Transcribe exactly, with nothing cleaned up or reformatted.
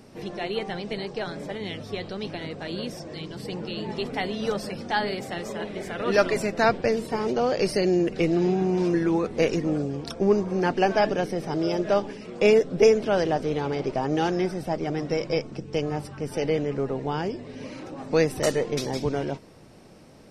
Significaría también tener que avanzar en energía atómica en el país, eh, no sé en qué, en qué estadio se está de desarrollo. Lo que se está pensando es en, en, un, en una planta de procesamiento dentro de Latinoamérica, no necesariamente que tengas que ser en el Uruguay, puede ser en alguno de los